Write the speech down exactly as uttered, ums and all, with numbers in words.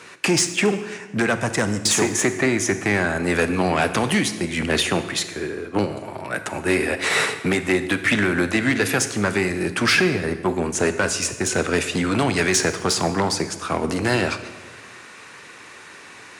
question de la paternité. C'était, c'était un événement attendu, cette exhumation, puisque, bon, on attendait. Mais des, depuis le, le début de l'affaire, ce qui m'avait touché, à l'époque où on ne savait pas si c'était sa vraie fille ou non, il y avait cette ressemblance extraordinaire